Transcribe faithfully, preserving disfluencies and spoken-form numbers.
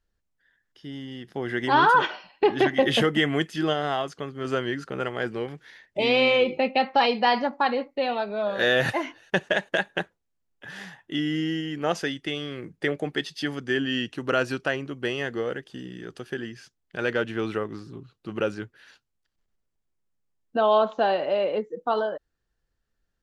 Que, pô, joguei muito, Ah! joguei, joguei muito de Lan House com os meus amigos quando era mais novo. E Eita, que a tua idade apareceu agora. é, e nossa, e tem tem um competitivo dele que o Brasil tá indo bem agora, que eu tô feliz. É legal de ver os jogos do, do Brasil. Nossa, é, esse- fala,